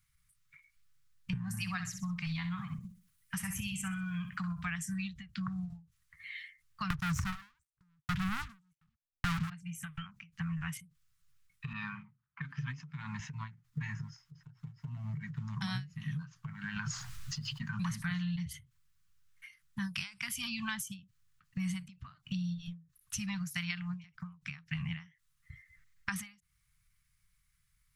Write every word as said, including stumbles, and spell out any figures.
Y pues igual supongo que ya no, o sea, sí son como para subirte tú con tus ojos, no lo has visto, ¿no? Que también lo hacen. Eh, creo que se lo hizo, pero en ese no hay de esos, o sea, son, son morritos normales ah, y las paralelas, sí, chiquitas. Las paralelas. Aunque acá sí hay uno así, de ese tipo, y sí me gustaría algún día como que aprender a hacer